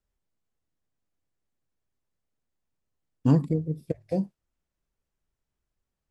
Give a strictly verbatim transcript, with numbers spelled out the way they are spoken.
Ok, perfecto.